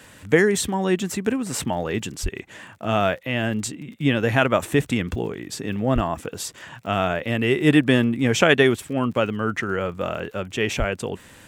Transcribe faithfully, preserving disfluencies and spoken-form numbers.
very small agency, but it was a small agency. Uh, and, you know, they had about fifty employees in one office. Uh, and it, it had been, you know, Chiat Day was formed by the merger of, uh, of Jay Chiat's old